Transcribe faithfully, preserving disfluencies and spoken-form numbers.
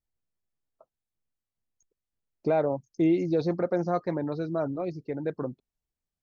Claro, y, y yo siempre he pensado que menos es más, ¿no? Y si quieren de pronto